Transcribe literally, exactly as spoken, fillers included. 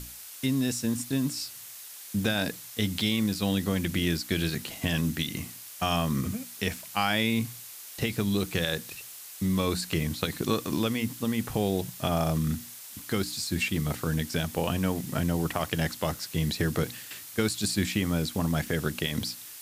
in this instance that a game is only going to be as good as it can be. Um, mm-hmm. If I take a look at most games, like l- let me let me pull um, Ghost of Tsushima for an example. I know I know we're talking Xbox games here, but Ghost of Tsushima is one of my favorite games.